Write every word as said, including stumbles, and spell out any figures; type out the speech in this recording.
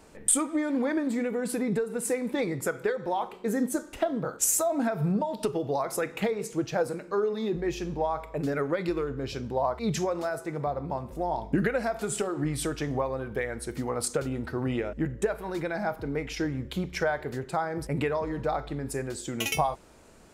Sukmyun Women's University does the same thing, except their block is in September. Some have multiple blocks, like KAIST, which has an early admission block and then a regular admission block, each one lasting about a month long. You're gonna have to start researching well in advance if you want to study in Korea. You're definitely gonna have to make sure you keep track of your times and get all your documents in as soon as possible.